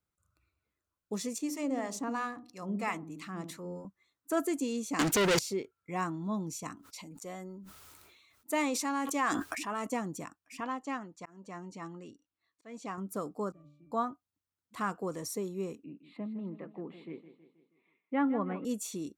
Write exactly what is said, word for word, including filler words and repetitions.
五十七岁的莎拉勇敢地踏出，做自己想做的事，让梦想成真。在沙拉酱沙拉酱讲沙拉酱讲讲讲里，分享走过的时光，踏过的岁月与生命的故事，让我们一起